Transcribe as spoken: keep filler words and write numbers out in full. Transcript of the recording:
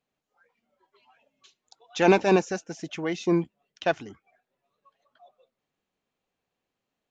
Jonathan assessed the situation carefully.